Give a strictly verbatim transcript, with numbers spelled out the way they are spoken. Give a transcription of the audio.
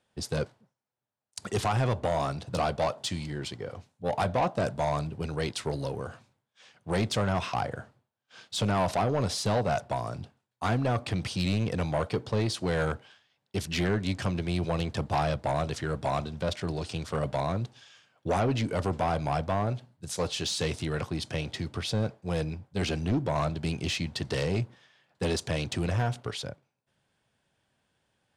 is that if I have a bond that I bought two years ago, well, I bought that bond when rates were lower. Rates are now higher. So now if I want to sell that bond, I'm now competing in a marketplace where if, Jared, you come to me wanting to buy a bond, if you're a bond investor looking for a bond, why would you ever buy my bond that's, let's just say, theoretically is paying two percent when there's a new bond being issued today that is paying two point five percent?